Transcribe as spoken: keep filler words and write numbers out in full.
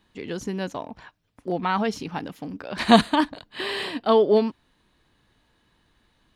觉就是那种我妈会喜欢的风格。呃，我